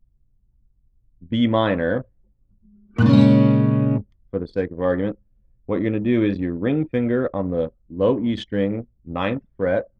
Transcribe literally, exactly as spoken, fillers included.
B minor, for the sake of argument, what you're going to do is your ring finger on the low E string, ninth fret,